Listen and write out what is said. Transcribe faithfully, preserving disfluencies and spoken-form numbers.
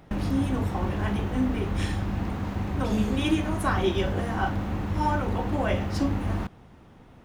พี่หนูขอเวลานิดนึงดิหนูมีหนี้ที่ต้องจ่ายอีกเยอะเลยอะพ่อหนูก็ป่วยอะช่วงนี้